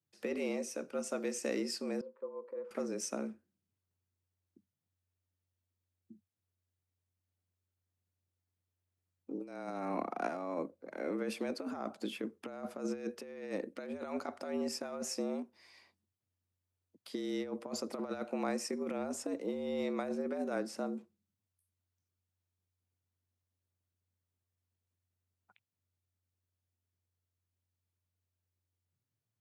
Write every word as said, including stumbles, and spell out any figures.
experiência pra saber se é isso mesmo que eu vou querer fazer, sabe? Não, é um é um investimento rápido, tipo, pra fazer ter, para gerar um capital inicial assim, que eu possa trabalhar com mais segurança e mais liberdade, sabe?